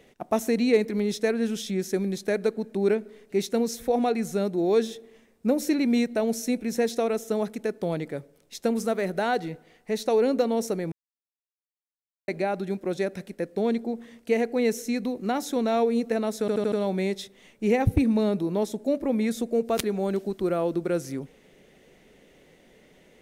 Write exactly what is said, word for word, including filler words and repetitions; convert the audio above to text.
A parceria entre o Ministério da Justiça e o Ministério da Cultura, que estamos formalizando hoje, não se limita a uma simples restauração arquitetônica. Estamos, na verdade, restaurando a nossa memória, legado de um projeto arquitetônico que é reconhecido nacional e internacionalmente e reafirmando nosso compromisso com o patrimônio cultural do Brasil.